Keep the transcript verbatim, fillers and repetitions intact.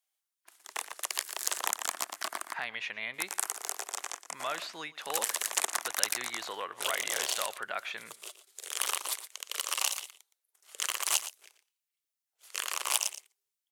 Hamish and Andy. Mostly talk, but they do use a lot of radio style production.